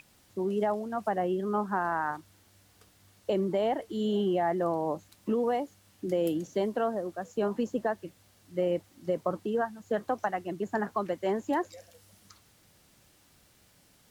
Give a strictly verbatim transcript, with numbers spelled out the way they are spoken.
subir a uno para irnos a EMDER y a los clubes de, y centros de educación física que, de, deportivas, ¿no es cierto?, para que empiecen las competencias.